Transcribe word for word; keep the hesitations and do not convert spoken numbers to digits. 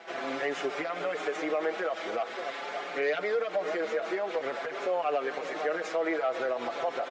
ensuciando excesivamente la ciudad. Eh, ha habido una concienciación con respecto a las deposiciones sólidas de las mascotas.